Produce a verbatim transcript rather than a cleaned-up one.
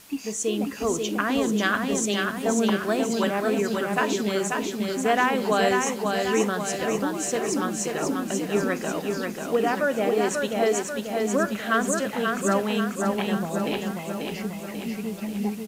the same coach. I am not the same fill in the blank, whatever your profession is, that I was three months ago, six months ago, a year ago, whatever that is, because we're constantly growing and evolving.